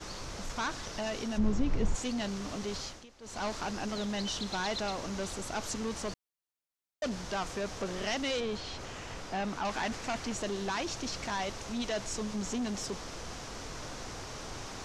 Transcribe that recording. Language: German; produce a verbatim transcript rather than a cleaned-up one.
Das Fach äh, in der Musik ist Singen und ich gebe das auch an andere Menschen weiter und das ist absolut so. Und dafür brenne ich ähm, auch einfach diese Leichtigkeit wieder zum Singen zu